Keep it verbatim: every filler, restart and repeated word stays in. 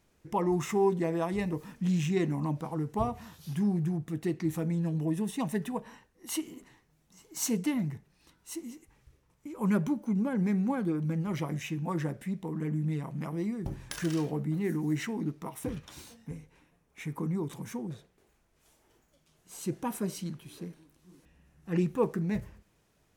Pas l'eau chaude, il n'y avait rien. Donc, l'hygiène, on n'en parle pas. D'où, d'où peut-être les familles nombreuses aussi. En fait, tu vois, c'est, c'est dingue. C'est, on a beaucoup de mal, même moi, de, maintenant j'arrive chez moi, j'appuie pour la lumière, merveilleux. Je vais au robinet, l'eau est chaude, parfait. Mais j'ai connu autre chose. C'est pas facile, tu sais. À l'époque, même,